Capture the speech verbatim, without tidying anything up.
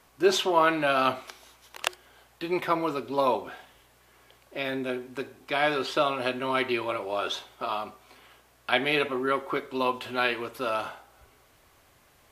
This one uh, didn't come with a globe, and the, the guy that was selling it had no idea what it was. Um, I made up a real quick globe tonight with uh,